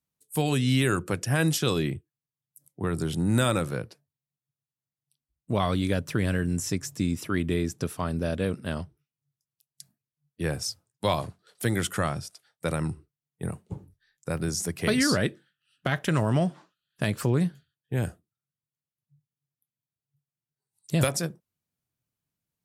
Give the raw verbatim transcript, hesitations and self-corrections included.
full year potentially where there's none of it. Wow, you got three hundred sixty-three days to find that out now. Yes. Well, fingers crossed that I'm, you know, that is the case. But you're right. Back to normal, thankfully. Yeah. Yeah. That's it.